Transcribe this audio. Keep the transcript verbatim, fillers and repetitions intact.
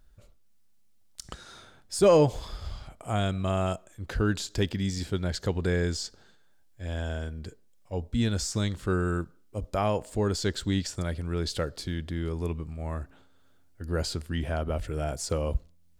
So I'm uh, encouraged to take it easy for the next couple of days, and I'll be in a sling for about four to six weeks. Then I can really start to do a little bit more aggressive rehab after that. So